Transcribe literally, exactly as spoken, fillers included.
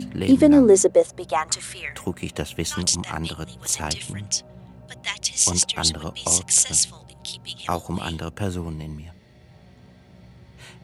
Even Elizabeth began to fear. Trug ich das Wissen um andere Zeiten und andere Orte, auch um andere Personen in mir.